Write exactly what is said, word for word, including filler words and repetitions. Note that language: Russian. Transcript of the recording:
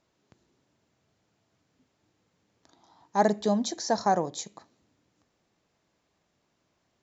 артемчик сахарочек